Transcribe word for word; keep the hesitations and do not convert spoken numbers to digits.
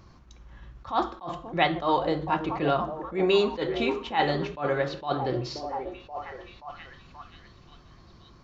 Cost of rental in particular remains the chief challenge for the respondents.